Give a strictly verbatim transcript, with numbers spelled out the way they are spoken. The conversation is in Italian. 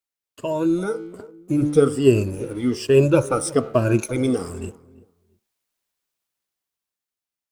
Tom interviene, riuscendo a far scappare i criminali.